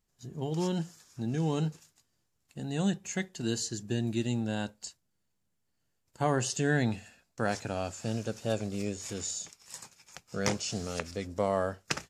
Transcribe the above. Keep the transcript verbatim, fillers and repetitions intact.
The old one, the new one. And the only trick to this has been getting that power steering bracket off. I ended up having to use this wrench in my big bar